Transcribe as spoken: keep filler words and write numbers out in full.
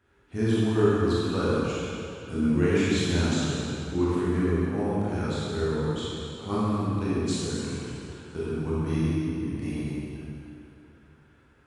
His word was pledged, and the gracious Master, who would forgive him all past errors, confidently expected that it would be redeemed.